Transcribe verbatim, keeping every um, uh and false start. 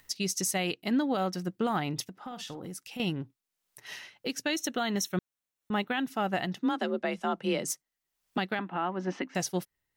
used to say, in the world of the blind, the partial is king. Exposed to blindness from my grandfather and mother were both R Pers. My grandpa was a successful